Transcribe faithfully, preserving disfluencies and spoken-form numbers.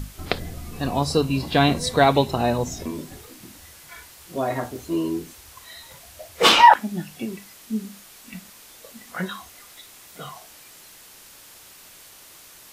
And also these giant Scrabble tiles. Why I have the scenes. No, dude. No. No.